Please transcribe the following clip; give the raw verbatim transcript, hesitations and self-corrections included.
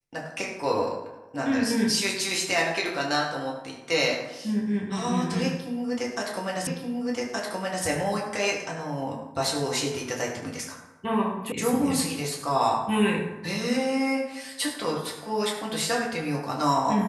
なんか結構、なんだろう、うんうん。集中して歩けるかなと思っていて、うんうんうんああ、トレッうんうん。キングで、あ、ごめんなさい、トレッキングで、あ、ごめんなさい、もう一回、あの、場所を教えていただいてもいいですか？あ、ちょ縄文杉ですか？はい。へえ、ちょっとそこを今度調べてみようかな。うん